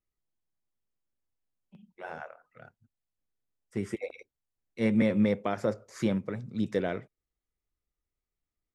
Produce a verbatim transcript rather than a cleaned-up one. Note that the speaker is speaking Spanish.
Claro, claro. Sí, sí, eh, me, me pasa siempre, literal.